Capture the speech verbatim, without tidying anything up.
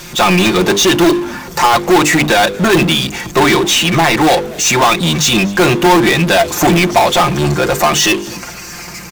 让名额的制度，它过去的论理都有其脉络，希望引进更多元的妇女保障名额的方式。